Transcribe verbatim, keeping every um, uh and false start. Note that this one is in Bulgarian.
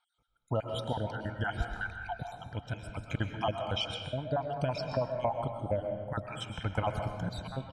Скоро нали бях пътен в Матрибата, беше спомням, там се казва малка кола, която е супер градска Тесла.